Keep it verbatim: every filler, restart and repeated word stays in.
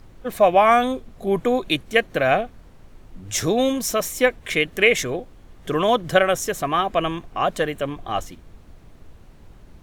अल्फवाङ्कूटु इत्यत्र झूम्सस्यक्षेत्रेषु तृणोद्धरणस्य समापनम् आचरितम् आसीत्।